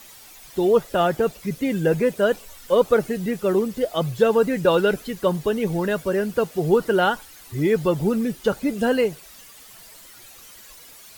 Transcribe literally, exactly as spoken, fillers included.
तो स्टार्टअप किती लगेचच अप्रसिद्धीकडून ते अब्जावधी डॉलर्सची कंपनी होण्यापर्यंत पोहोचला हे बघून मी चकित झाले.